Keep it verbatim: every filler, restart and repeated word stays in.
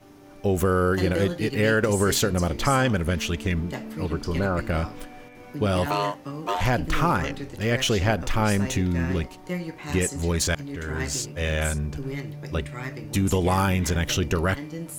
over, you know, it, it aired over a certain amount of time and eventually came over to America. Well, had time. They actually had time to like get voice actors and like do the lines and actually direct